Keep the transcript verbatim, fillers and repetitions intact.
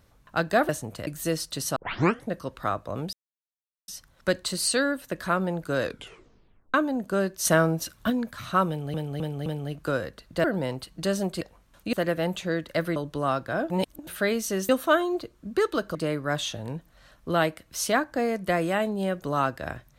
A government doesn't exist to solve technical problems, but to serve the common good. Common good sounds uncommonly good. Government doesn't you that have entered every blaga phrases you'll find biblical day Russian like всякое даяние блага,